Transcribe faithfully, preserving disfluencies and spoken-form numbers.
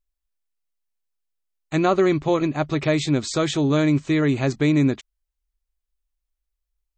Another important application of social learning theory has been in the